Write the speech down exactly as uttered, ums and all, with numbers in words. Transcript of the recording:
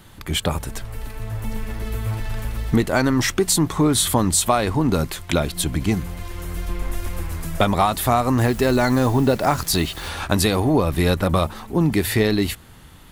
gestartet. Mit einem Spitzenpuls von zweihundert gleich zu Beginn. Beim Radfahren hält er lange hundertachtzig, ein sehr hoher Wert, aber ungefährlich